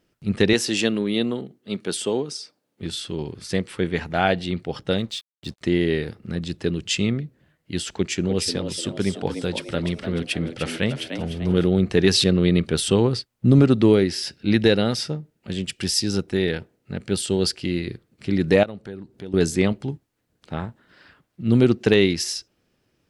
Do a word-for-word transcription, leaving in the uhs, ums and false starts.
interesse genuíno em pessoas, isso sempre foi verdade e importante de ter, né, de ter no time. Isso continua, continua sendo, sendo super importante para mim e para o meu time para frente. Então, número um, interesse genuíno em pessoas. Número dois, liderança. A gente precisa ter, né, pessoas que, que lideram pelo, pelo exemplo. Tá? Número três,